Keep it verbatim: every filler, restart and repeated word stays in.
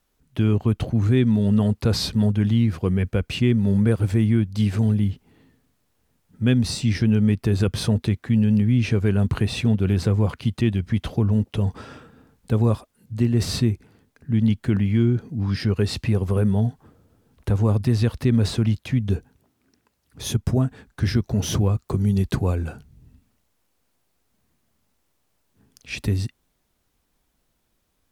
de retrouver mon entassement de livres, mes papiers, mon merveilleux divan-lit. Même si je ne m'étais absenté qu'une nuit, j'avais l'impression de les avoir quittés depuis trop longtemps, d'avoir délaissé l'unique lieu où je respire vraiment, d'avoir déserté ma solitude, ce point que je conçois comme une étoile. J'étais